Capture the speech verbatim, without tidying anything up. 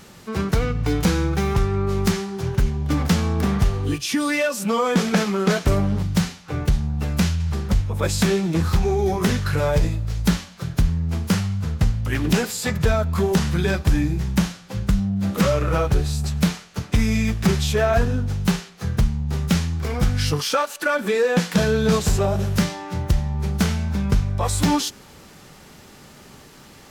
Лечу я знойным летом в осенний хмурый край. При мне всегда куплеты про радость и печаль. Шуршат в траве колеса, послушай.